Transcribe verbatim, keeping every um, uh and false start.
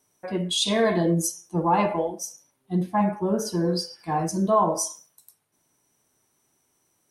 directed Sheridan's "The Rivals" and Frank Loesser's "Guys and Dolls".